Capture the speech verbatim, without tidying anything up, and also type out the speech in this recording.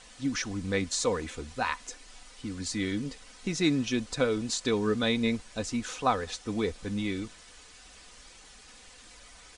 "You shall be made sorry for that," he resumed, his injured tone still remaining as he flourished the whip anew.